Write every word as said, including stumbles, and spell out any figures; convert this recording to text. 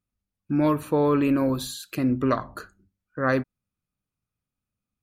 Morpholinos can block ribosome